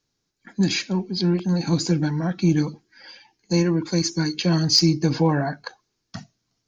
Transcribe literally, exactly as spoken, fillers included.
The show was originally hosted by Mark Eddo, later replaced by John C. Dvorak.